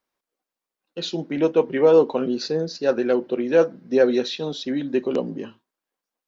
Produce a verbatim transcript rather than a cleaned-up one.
Es un piloto privado con licencia de la Autoridad de Aviación Civil de Colombia.